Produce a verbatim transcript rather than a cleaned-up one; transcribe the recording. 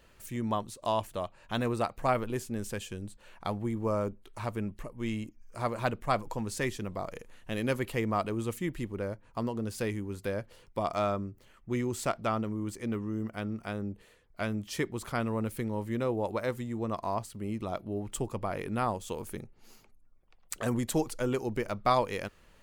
a few months after, and there was like private listening sessions, and we were having we have had a private conversation about it, and it never came out. There was a few people there. I'm not going to say who was there, but um, we all sat down and we was in the room, and and. And Chip was kind of on a thing of, you know what, whatever you want to ask me, like, we'll talk about it now, sort of thing. And we talked a little bit about it.